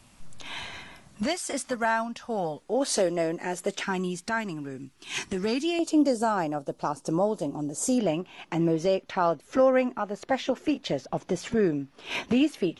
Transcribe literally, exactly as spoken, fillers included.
This is the round hall, also known as the Chinese dining room. The radiating design of the plaster moulding on the ceiling and mosaic tiled flooring are the special features of this room. These features